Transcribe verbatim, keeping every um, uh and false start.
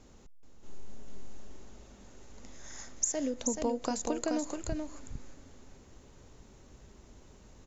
салют у паука сколько ног